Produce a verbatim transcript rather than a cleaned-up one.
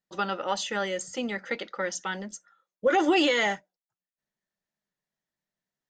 one of Australia's senior cricket correspondents, "What have we here?"